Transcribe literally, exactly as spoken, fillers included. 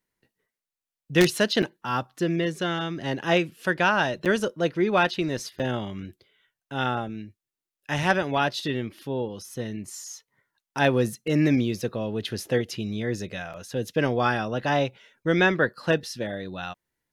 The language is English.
There's such an optimism, and I forgot there was a, like rewatching this film. Um, I haven't watched it in full since I was in the musical, which was thirteen years ago. So it's been a while. Like I remember clips very well.